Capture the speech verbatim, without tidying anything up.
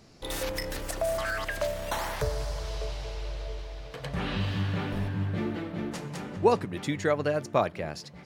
Welcome to Two Travel Dads Podcast.